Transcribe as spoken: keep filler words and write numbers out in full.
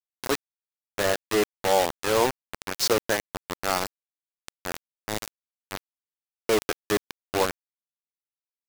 that big ball hill. I'm so thankful for God.